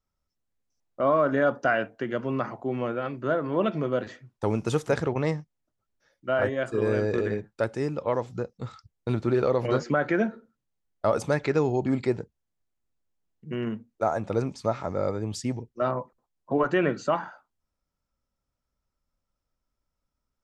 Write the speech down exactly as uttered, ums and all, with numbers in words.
اه، اللي هي بتاعت جابوا لنا حكومه ده، بقول لك مبرشم. طب انت شفت اخر اغنيه لا، بتاعت ايه اخر اغنيه بتقول آه، ايه؟ بتاعت ايه القرف ده اللي بتقول ايه القرف هو ده؟ اسمها كده؟ اه اسمها كده وهو بيقول كده. امم. لا انت لازم تسمعها، ده ده دي مصيبه. لا، هو هو تنك صح.